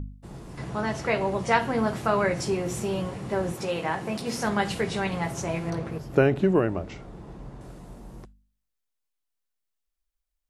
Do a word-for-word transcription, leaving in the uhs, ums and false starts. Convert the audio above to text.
Well, that's great. Well, we'll definitely look forward to seeing those data. Thank you so much for joining us today. I really appreciate it. Thank you very much.